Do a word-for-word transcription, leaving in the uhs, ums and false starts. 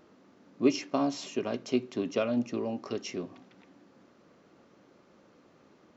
Which Bus should I Take to Jalan Jurong Kechil